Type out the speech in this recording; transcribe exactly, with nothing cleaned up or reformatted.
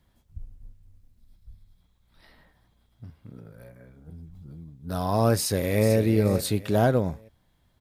No, en serio, sí, claro.